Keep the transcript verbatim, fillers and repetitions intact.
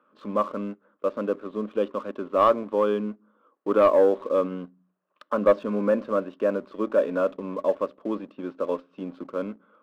zu machen, was man der Person vielleicht noch hätte sagen wollen oder auch ähm, an was für Momente man sich gerne zurückerinnert, um auch was Positives daraus ziehen zu können.